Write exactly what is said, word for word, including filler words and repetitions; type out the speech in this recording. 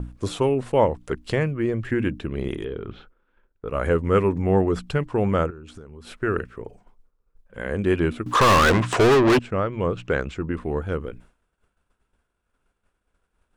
The sole fault that can be imputed to me is that I have meddled more with temporal matters than with spiritual, and it is a crime for which I must answer before heaven.